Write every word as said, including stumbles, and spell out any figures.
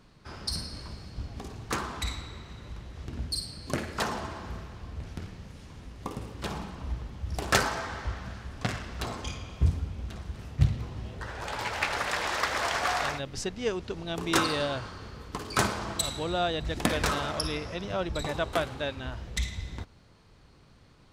Dan bersedia untuk mengambil uh, bola yang dilakukan uh, oleh N E R di bahagian hadapan, dan uh,